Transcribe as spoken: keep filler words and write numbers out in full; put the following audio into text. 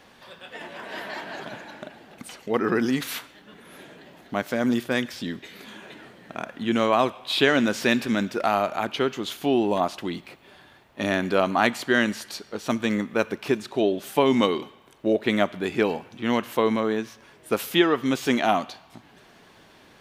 What a relief. My family thanks you. Uh, you know, I'll share in the sentiment. Uh, our church was full last week, and um, I experienced something that the kids call FOMO, walking up the hill. Do you know what FOMO is? It's the fear of missing out.